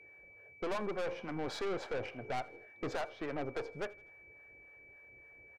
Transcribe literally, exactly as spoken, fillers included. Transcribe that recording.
The longer version, a more serious version of that, is actually another bit of it.